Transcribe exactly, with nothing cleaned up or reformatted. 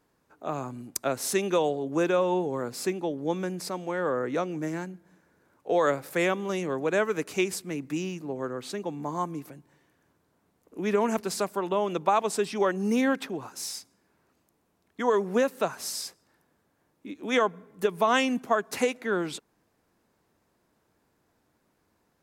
um, a single widow or a single woman somewhere or a young man or a family or whatever the case may be, Lord, or a single mom even. We don't have to suffer alone. The Bible says you are near to us. You are with us. We are divine partakers